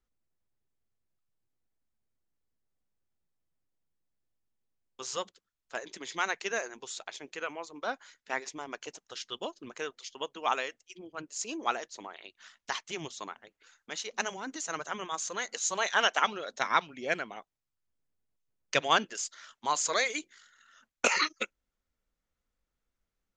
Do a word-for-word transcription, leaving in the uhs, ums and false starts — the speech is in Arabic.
بالظبط. فانت مش معنى كده ان، بص، عشان كده معظم بقى في حاجه اسمها مكاتب تشطيبات. المكاتب التشطيبات دي على يد ايد مهندسين وعلى يد صنايعيه، تحتيهم الصنايعيه. ماشي، انا مهندس، انا بتعامل مع الصنايعي. الصنايعي انا تعامل تعاملي انا مع كمهندس مع الصنايعي